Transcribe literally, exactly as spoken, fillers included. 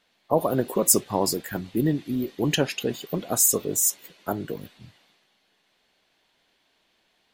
Auch eine kurze Pause kann Binnen-I, Unterstrich und Asterisk andeuten.